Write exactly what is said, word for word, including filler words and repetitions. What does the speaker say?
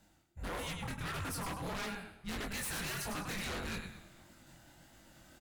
இப்படி தொடர்ந்து சொல்ல போறேன், எனக்கு சரியா சொல்ல தெரியாது.